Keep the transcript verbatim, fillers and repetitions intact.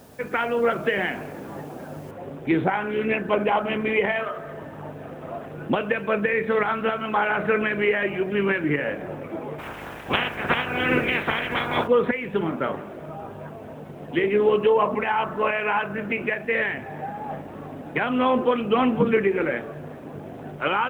ताल्लुक रखते हैं। किसान यूनियन पंजाब में भी है, मध्य प्रदेश और आंध्र में, महाराष्ट्र में भी है, यूपी में भी है। मैं किसान यूनियन की सारी मांगों को सही समझता हूँ, लेकिन वो जो अपने आप को है राजनीति कहते हैं कि हम नॉन नॉन पॉलिटिकल है।